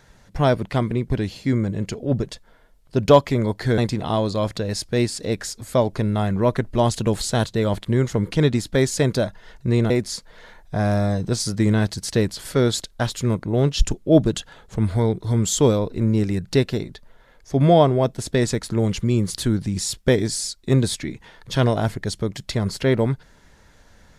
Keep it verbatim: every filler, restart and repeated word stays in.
private company put a human into orbit. The docking occurred nineteen hours after a SpaceX Falcon nine rocket blasted off Saturday afternoon from Kennedy Space Center in the United States. Uh, this is the United States' first astronaut launch to orbit from home soil in nearly a decade. For more on what the SpaceX launch means to the space industry, Channel Africa spoke to Tiaan Strydom,